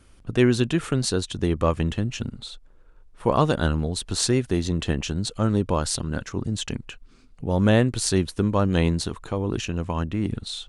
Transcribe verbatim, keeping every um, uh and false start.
but there is a difference as to the above intentions. For other animals perceive these intentions only by some natural instinct, while man perceives them by means of coalition of ideas.